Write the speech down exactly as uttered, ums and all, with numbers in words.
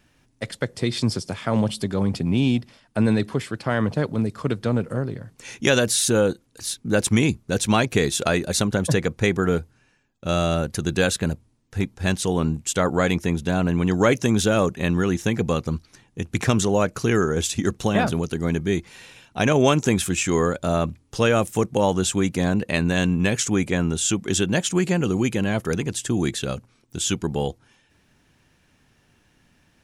expectations as to how much they're going to need, and then they push retirement out when they could have done it earlier. Yeah, that's uh, that's me. That's my case. I, I sometimes take a paper to uh, to the desk and a pencil and start writing things down. And when you write things out and really think about them, it becomes a lot clearer as to your plans yeah. and what they're going to be. I know one thing's for sure, uh, playoff football this weekend, and then next weekend the Super – is it next weekend or the weekend after? I think it's two weeks out, the Super Bowl.